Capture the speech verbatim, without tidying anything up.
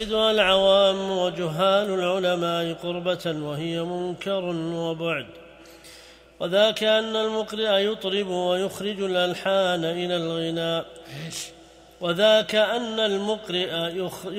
العوام وجهال العلماء قربة وهي منكر وبعد، وذاك أن المقرئ يطرب ويخرج الألحان إلى الغناء وذاك أن المقرئ